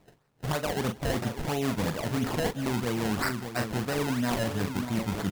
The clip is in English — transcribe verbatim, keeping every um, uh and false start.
how that would apply to COVID. I think what you do is a prevailing narrative that people